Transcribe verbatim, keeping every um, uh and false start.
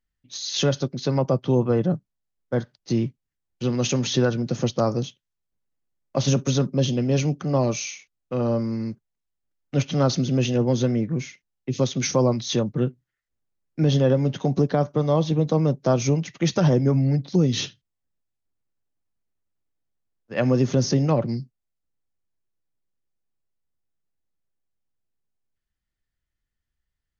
Se chegaste a conhecer malta à tua beira, perto de ti, por exemplo, nós somos de cidades muito afastadas. Ou seja, por exemplo, imagina, mesmo que nós hum, nos tornássemos, imagina, bons amigos e fôssemos falando sempre, imagina, era muito complicado para nós eventualmente estar juntos, porque isto é mesmo muito longe. É uma diferença enorme.